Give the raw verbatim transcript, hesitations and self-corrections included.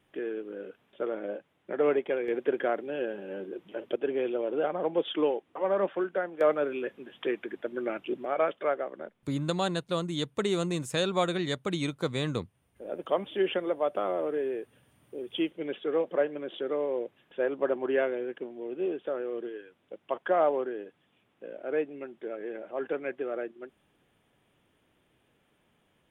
சில நடவடிக்கை எடுத்திருக்காருன்னு பத்திரிகையில் வருது. ஆனால் ரொம்ப ஸ்லோ. கவர்னரும் ஃபுல் டைம் கவர்னர் இல்லை இந்த ஸ்டேட்டுக்கு, தமிழ்நாட்டில். மகாராஷ்டிரா கவர்னர். இப்போ இந்த மாதிரி நேரத்தில் வந்து எப்படி வந்து இந்த செயல்பாடுகள் எப்படி இருக்க வேண்டும்? அது கான்ஸ்டியூஷன்ல பார்த்தா ஒரு சீஃப் மினிஸ்டரோ பிரைம் மினிஸ்டரோ செயல்பட முடியாத இருக்கும்போது ஒரு பக்கா ஒரு அரேஞ்ச்மெண்ட், ஆல்டர்னேட்டிவ் அரேஞ்ச்மெண்ட்